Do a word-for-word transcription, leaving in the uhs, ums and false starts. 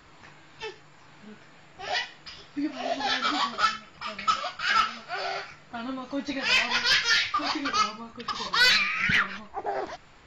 Tanam aku cakap apa? Aku cakap apa? Aku cakap apa?